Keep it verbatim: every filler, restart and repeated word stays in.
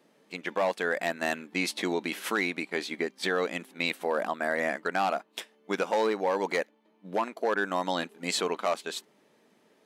King Gibraltar, and then these two will be free because you get zero infamy for Almeria and Granada. With the Holy War, we'll get one quarter normal infamy, so it'll cost us